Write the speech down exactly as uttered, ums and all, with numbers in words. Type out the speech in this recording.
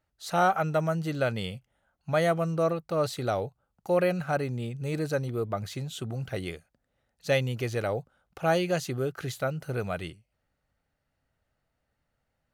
सा-आन्डामान जिल्लानि मायाबन्दर तहसीलआव करेन हारिनि नै रोजा निबो बांसिन सुबुं थायो, जायनि गेजेराव फ्राय गासिबो खृष्टान धोरोमारि।